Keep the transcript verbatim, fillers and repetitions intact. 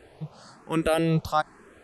und dann trage